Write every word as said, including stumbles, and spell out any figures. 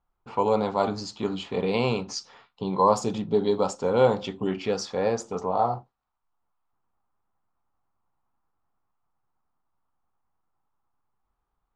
falou, né, vários estilos diferentes, quem gosta de beber bastante, curtir as festas lá.